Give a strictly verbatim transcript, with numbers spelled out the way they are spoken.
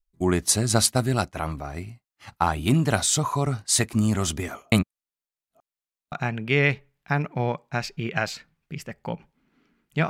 Ulice zastavila tramvaj a Jindra Sochor se k ní rozběhl. N G N O S I S piste com. Ja